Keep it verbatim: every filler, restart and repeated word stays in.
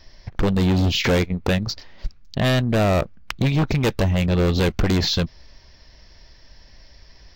when the user's striking things, and uh, you, you can get the hang of those. They're pretty simple.